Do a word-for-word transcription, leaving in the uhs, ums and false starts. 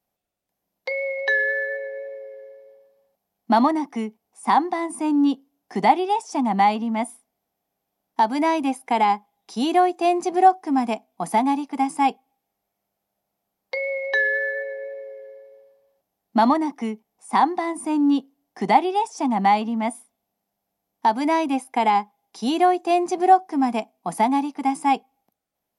まもなくさんばん線に下り列車が参ります。危ないですから黄色い点字ブロックまでお下がりください。まもなくさんばん線に下り列車が参ります。危ないですから黄色い点字ブロックまでお下がりください。